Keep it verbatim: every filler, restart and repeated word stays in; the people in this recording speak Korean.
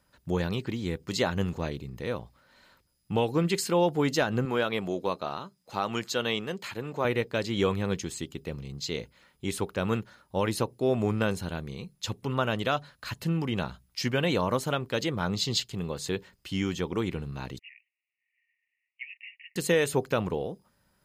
모양이 그리 예쁘지 않은 과일인데요. 먹음직스러워 보이지 않는 모양의 모과가 과물전에 있는 다른 과일에까지 영향을 줄 수 있기 때문인지 이 속담은 어리석고 못난 사람이 저뿐만 아니라 같은 무리나 주변의 여러 사람까지 망신시키는 것을 비유적으로 이루는 말이죠. 뜻의 속담으로